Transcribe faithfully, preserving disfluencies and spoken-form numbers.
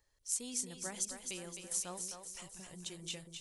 Season a breast of veal with salt, pepper and ginger,